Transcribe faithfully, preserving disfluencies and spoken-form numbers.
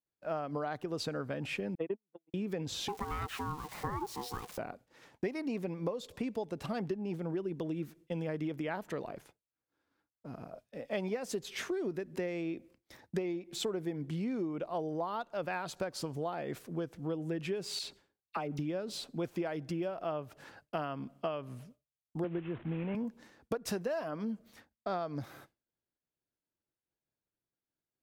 uh, miraculous intervention. They didn't believe in supernatural occurrences like that. They didn't even, most people at the time didn't even really believe in the idea of the afterlife. Uh, and yes, it's true that they they sort of imbued a lot of aspects of life with religious ideas, with the idea of um, of religious meaning. But to them, um,